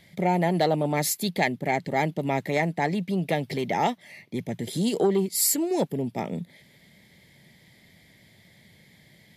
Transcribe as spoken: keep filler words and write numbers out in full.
Peranan dalam memastikan peraturan pemakaian tali pinggang keledar dipatuhi oleh semua penumpang.